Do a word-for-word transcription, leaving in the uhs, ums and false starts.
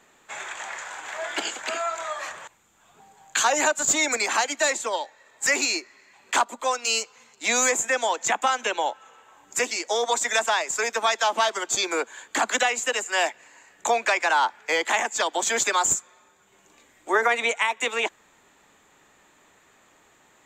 開発チームに入りたい人、ぜひカプコンに ユーエス でもジャパンでもぜひ応募してください。ストリートファイターファイブのチーム拡大してですね、今回から、えー、開発者を募集してます。We're going to be actively